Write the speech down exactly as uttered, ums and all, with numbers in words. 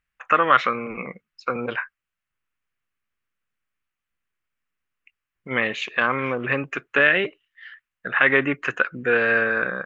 محترم عشان عشان نلحق. ماشي يا عم، الهنت بتاعي الحاجة دي بتت... ب...